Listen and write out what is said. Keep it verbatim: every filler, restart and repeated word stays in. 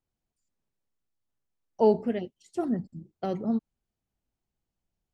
어, 그래. 추천해줘. 나도 한번.